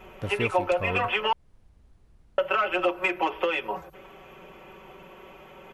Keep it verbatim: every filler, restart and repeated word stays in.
I nikom kad mi družimo, da traže dok mi postojimo.